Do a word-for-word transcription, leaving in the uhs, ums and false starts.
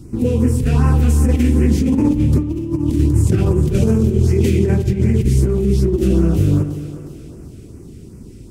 Vou estar sempre junto, saudando de a bênção João.